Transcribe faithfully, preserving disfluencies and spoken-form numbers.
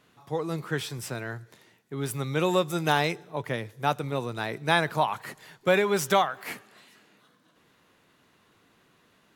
Portland Christian Center. It was in the middle of the night. Okay, not the middle of the night, nine o'clock, but it was dark.